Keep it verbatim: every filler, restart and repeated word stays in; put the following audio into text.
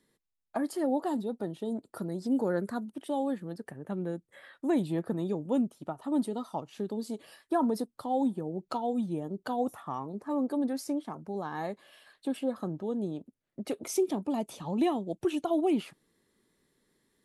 而且我感觉本身可能英国人他不知道为什么就感觉他们的味觉可能有问题吧，他们觉得好吃的东西要么就高油、高盐、高糖，他们根本就欣赏不来，就是很多你就欣赏不来调料，我不知道为什么。